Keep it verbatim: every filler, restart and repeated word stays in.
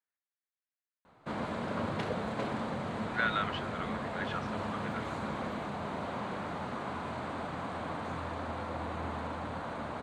لا لا مش الدرجة دي، ماليش اصلا في الراجل ده.